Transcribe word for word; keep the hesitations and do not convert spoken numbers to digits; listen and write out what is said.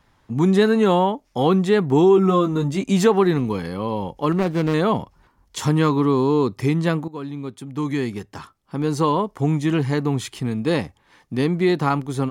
문제는요, 언제 뭘 넣었는지 잊어버리는 거예요. 얼마 전에요, 저녁으로 된장국 얼린 것 좀 녹여야겠다 하면서 봉지를 해동시키는데 냄비에 담고선